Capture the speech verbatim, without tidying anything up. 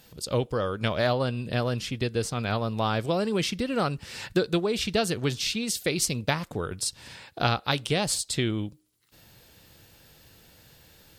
it was Oprah or no Ellen. Ellen, she did this on Ellen Live. Well, anyway, she did it on the the way she does it was she's facing backwards, uh, I guess to